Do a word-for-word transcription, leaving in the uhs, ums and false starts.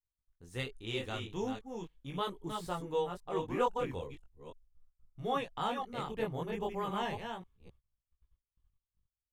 যে এই গানটো ইমান উচ্চাংগ আৰু বিৰক্তিকৰ। মই আন একোতে মন দিব পৰা নাই।